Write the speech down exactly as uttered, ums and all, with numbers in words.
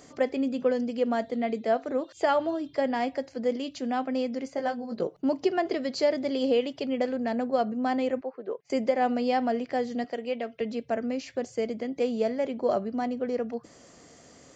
ಪ್ರತಿನಿಧಿಗಳೊಂದಿಗೆ ಮಾತನಾಡಿದ ಅವರು, ಸಾಮೂಹಿಕ ನಾಯಕತ್ವದಲ್ಲಿ ಚುನಾವಣೆ ಎದುರಿಸಲಾಗುವುದು. ಮುಖ್ಯಮಂತ್ರಿ ವಿಚಾರದಲ್ಲಿ ಹೇಳಿಕೆ ನೀಡಲು ನನಗೂ ಅಭಿಮಾನ ಇರಬಹುದು. ಸಿದ್ದರಾಮಯ್ಯ, ಮಲ್ಲಿಕಾರ್ಜುನ ಖರ್ಗೆ, ಡಾ ಜಿ ಪರಮೇಶ್ವರ್ ಸೇರಿದಂತೆ ಎಲ್ಲರಿಗೂ ಅಭಿಮಾನಿಗಳು ಇರಬಹುದು.